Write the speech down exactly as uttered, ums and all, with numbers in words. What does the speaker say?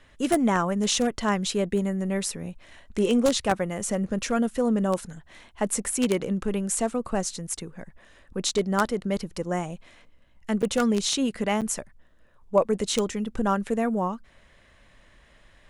Even now, in the short time she had been in the nursery, the English governess and Matrona Filimonovna had succeeded in putting several questions to her, which did not admit of delay, and which only she could answer. What were the children to put on for their walk?